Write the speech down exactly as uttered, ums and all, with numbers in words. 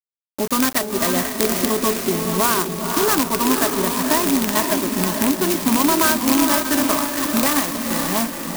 大人たちがやってる仕事っていうのは、今の子どもたちが社会人になった時に本当にそのまま存在するとは限らないですよね。